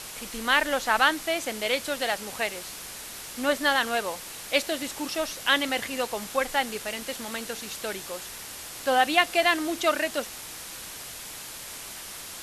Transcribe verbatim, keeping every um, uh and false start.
legitimar los avances en derechos de las mujeres. No es nada nuevo. Estos discursos han emergido con fuerza en diferentes momentos históricos. Todavía quedan muchos retos